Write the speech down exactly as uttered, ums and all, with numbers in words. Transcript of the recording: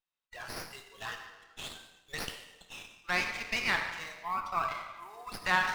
دست بلند داشتن مثل و اینکه بگم که ما تا امروز در